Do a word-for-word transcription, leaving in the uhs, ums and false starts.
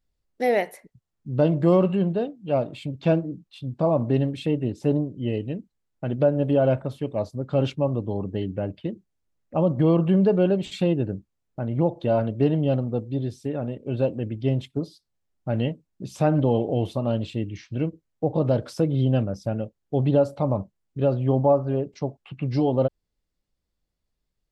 Evet. Ben gördüğümde ya şimdi kendi şimdi tamam benim şey değil senin yeğenin hani benimle bir alakası yok aslında karışmam da doğru değil belki ama gördüğümde böyle bir şey dedim hani yok ya hani benim yanımda birisi hani özellikle bir genç kız hani sen de ol- olsan aynı şeyi düşünürüm o kadar kısa giyinemez yani o biraz tamam biraz yobaz ve çok tutucu olarak